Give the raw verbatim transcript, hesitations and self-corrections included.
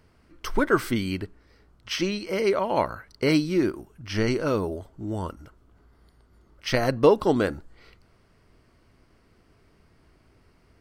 Twitter feed, G A R A U J O one. Chad Bokelman,